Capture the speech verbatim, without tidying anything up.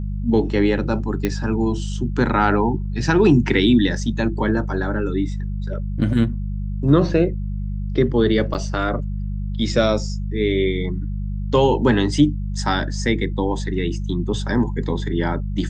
boquiabierta porque es algo súper raro, es algo increíble, así tal cual la palabra lo dice. O sea, Ujú. no sé qué podría pasar, quizás eh, todo, bueno, en sí sa- sé que todo sería distinto, sabemos que todo sería diferente